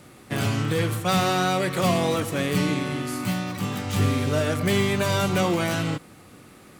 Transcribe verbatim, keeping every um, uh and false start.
And if I recall her face, she left me not knowing